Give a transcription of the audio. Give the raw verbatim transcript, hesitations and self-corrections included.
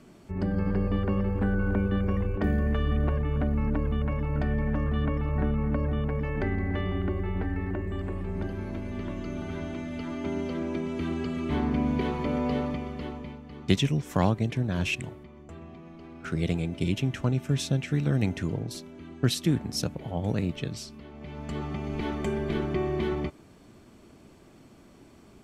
Digital Frog International, creating engaging twenty-first century learning tools for students of all ages.